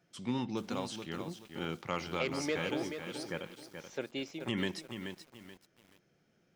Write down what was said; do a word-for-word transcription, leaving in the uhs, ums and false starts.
segundo lateral esquerdo, uh, para ajudar é no Sequeira. Certíssimo.